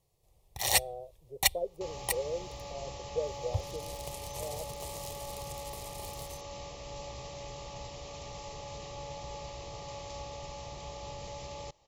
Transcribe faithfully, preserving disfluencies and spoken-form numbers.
Uh, despite getting banned on the Craig Watkins app,